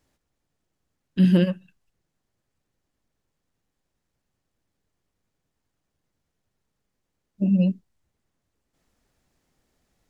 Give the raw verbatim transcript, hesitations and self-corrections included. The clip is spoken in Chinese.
嗯哼。嗯哼。